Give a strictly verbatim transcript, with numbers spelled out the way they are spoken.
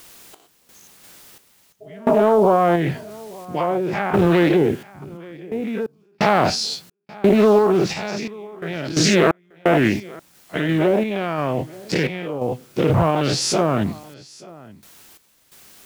We don't know why, why it happened the way it did. Maybe the pass. Maybe the Lord is passing over him. Is he ready? Are you ready now to handle the promised son?